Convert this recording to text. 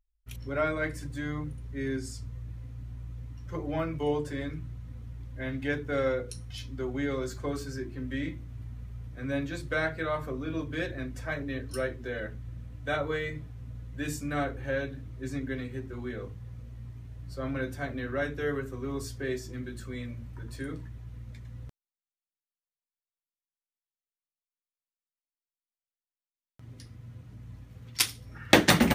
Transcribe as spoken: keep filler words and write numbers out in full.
what I like to do is put one bolt in and get the, the wheel as close as it can be, and then just back it off a little bit and tighten it right there. That way this nut head isn't going to hit the wheel. So I'm going to tighten it right there with a little space in between the two.